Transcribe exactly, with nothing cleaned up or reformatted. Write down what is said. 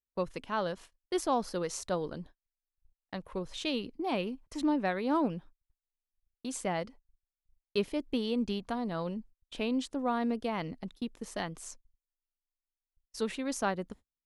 Quoth the Caliph, "This also is stolen." And quoth she, "Nay, 'tis my very own." He said, "If it be indeed thine own, change the rhyme again and keep the sense." So she recited the